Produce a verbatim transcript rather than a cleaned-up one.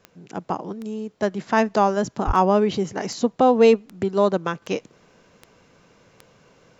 about only thirty five dollars per hour which is like super way below the market